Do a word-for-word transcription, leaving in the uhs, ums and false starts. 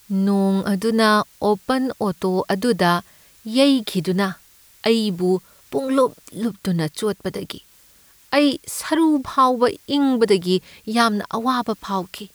ꯅꯣꯡ ꯑꯗꯨꯅ open auto ꯑꯗꯨꯗ ꯌꯩꯈꯤꯗꯨꯅ ꯑꯩꯕꯨ ꯄꯨꯡꯂꯨꯞ ꯂꯨꯞꯇꯨꯅ ꯆꯣꯠꯄꯗꯒꯤ ꯑꯩ ꯁꯔꯨ ꯐꯥꯎꯕ ꯏꯪꯕꯗꯒꯤ ꯌꯥꯝꯅ ꯑꯋꯥꯕ ꯐꯥꯎꯈꯤ꯫